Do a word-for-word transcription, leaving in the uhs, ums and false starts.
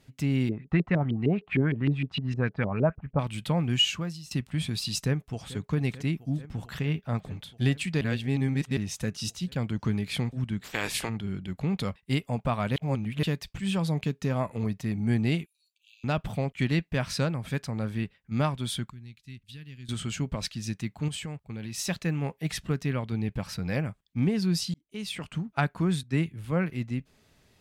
était déterminé que les utilisateurs, la plupart du temps, ne choisissaient plus ce système pour se connecter ou pour créer un compte. L'étude, elle avait énuméré des statistiques hein, de connexion ou de création de, de comptes, et en parallèle, en enquête, plusieurs enquêtes terrain ont été menées. On apprend que les personnes, en fait, en avaient marre de se connecter via les réseaux sociaux parce qu'ils étaient conscients qu'on allait certainement exploiter leurs données personnelles, mais aussi et surtout à cause des vols et des